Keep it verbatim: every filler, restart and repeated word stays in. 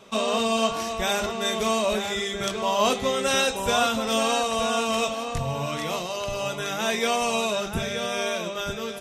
کرنگاهی به ما کند زهرا، پایان حیات